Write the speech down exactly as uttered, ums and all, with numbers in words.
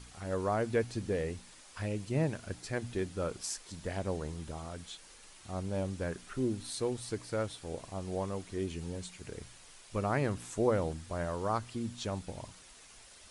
I arrived at today, I again attempted the skedaddling dodge on them that proved so successful on one occasion yesterday, but I am foiled by a rocky jump-off.